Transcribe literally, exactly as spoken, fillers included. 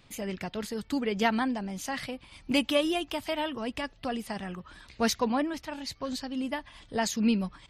del catorce de octubre ya manda mensaje de que ahí hay que hacer algo, hay que actualizar algo. Pues como es nuestra responsabilidad, la asumimos.